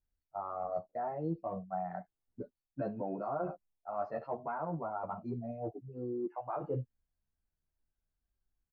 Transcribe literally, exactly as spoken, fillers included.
ờ, cái phần mà đền bù đó ờ, sẽ thông báo và bằng email cũng như thông báo trên